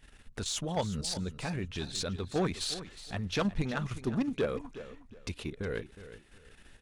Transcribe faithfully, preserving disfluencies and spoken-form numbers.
The swans and the carriages and the voice, and jumping out of the window, Dickie Urry.